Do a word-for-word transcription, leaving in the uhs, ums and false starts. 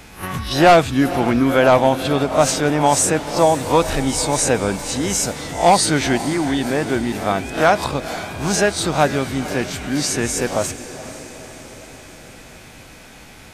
Bienvenue pour une nouvelle aventure de Passionnément septembre, votre émission soixante-dix. En ce jeudi huit mai deux mille vingt-quatre, vous êtes sur Radio Vintage Plus et c'est parce